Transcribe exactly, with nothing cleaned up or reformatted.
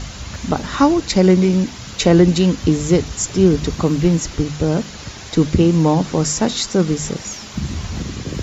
But how challenging challenging is it still to convince people to pay more for such services?